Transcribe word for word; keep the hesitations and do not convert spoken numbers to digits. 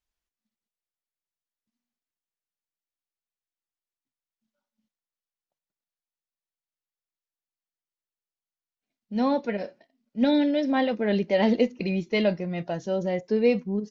No, pero no, no es malo, pero literal escribiste lo que me pasó. O sea, estuve busque